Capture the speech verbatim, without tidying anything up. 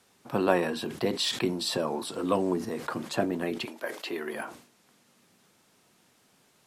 upper layers of dead skin cells along with their contaminating bacteria.